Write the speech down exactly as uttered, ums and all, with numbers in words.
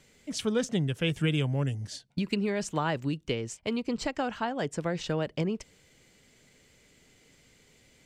Thanks for listening to Faith Radio Mornings. You can hear us live weekdays, and you can check out highlights of our show at any time.